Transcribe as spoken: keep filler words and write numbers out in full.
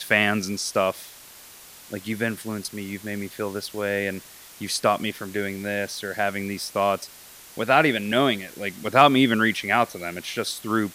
fans and stuff. Like, you've influenced me, you've made me feel this way, and you've stopped me from doing this or having these thoughts without even knowing it, like without me even reaching out to them. It's just through